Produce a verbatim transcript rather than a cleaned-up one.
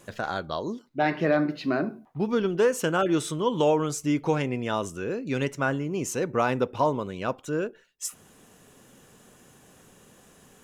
Efe Erdal. Ben Kerem Biçmen. Bu bölümde senaryosunu Lawrence D. Cohen'in yazdığı, yönetmenliğini ise Brian De Palma'nın yaptığı